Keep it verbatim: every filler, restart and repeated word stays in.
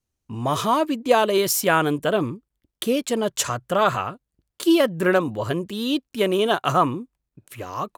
महाविद्यालयस्यानन्तरं केचन छात्राः कियत् ऋणं वहन्तीत्यनेन अहं व्याकुलः।